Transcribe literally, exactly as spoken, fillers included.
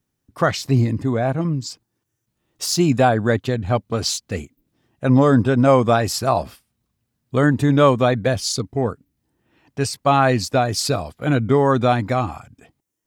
crush thee into atoms? See thy wretched, helpless state, and learn to know thyself. Learn to know thy best support. Despise thyself and adore thy God.